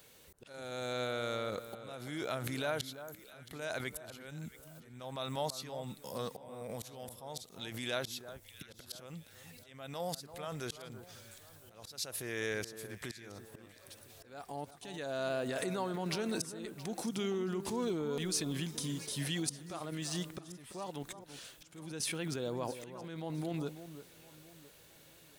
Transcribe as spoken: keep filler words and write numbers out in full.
Euh, on a vu un village complet avec des jeunes. Normalement, si on, on, on joue en France, les villages, il n'y a personne. Et maintenant, c'est plein de jeunes. Alors ça, ça fait, ça fait des plaisirs. En tout cas, il y, y a énormément de jeunes, c'est beaucoup de locaux. Euh, Rio, c'est une ville qui, qui vit aussi par la musique, par ses foires. Donc, je peux vous assurer que vous allez avoir énormément de monde.